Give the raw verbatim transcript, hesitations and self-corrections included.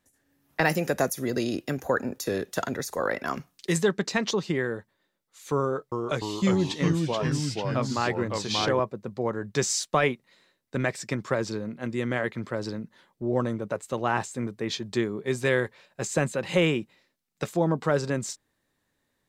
And I think that that's really important to to underscore right now. Is there potential here for a huge, a huge influx, influx of migrants of to mig- show up at the border, despite the Mexican president and the American president warning that that's the last thing that they should do? Is there a sense that, hey, the former president's